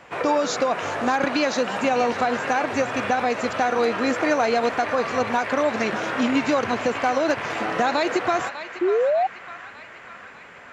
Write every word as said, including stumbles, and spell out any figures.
То, что норвежец сделал фальстарт, дескать, давайте второй выстрел, а я вот такой хладнокровный и не дернулся с колодок. Давайте пос...